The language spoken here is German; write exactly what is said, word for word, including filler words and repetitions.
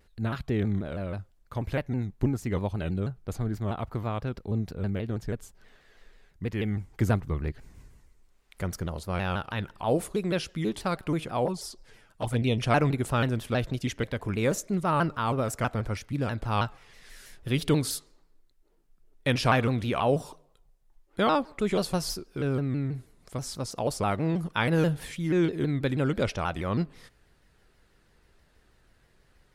nach dem äh, kompletten Bundesliga-Wochenende. Das haben wir diesmal abgewartet und äh, melden uns jetzt mit dem Gesamtüberblick. Ganz genau. Es war ja ein aufregender Spieltag durchaus. Auch wenn die Entscheidungen, die gefallen sind, vielleicht nicht die spektakulärsten waren, aber es gab ein paar Spiele, ein paar Richtungsentscheidungen, die auch ja durchaus was, ähm, was, was aussagen. Eine fiel im Berliner Olympiastadion.